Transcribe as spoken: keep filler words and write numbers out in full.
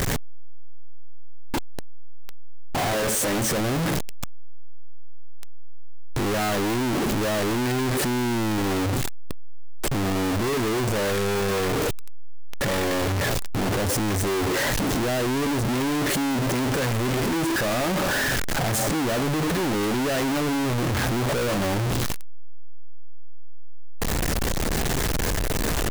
a essência, né? E aí, e aí meio que beleza, é, é, como posso dizer, e aí eles meio que tentam replicar as piadas do primeiro, e aí não, não pega não.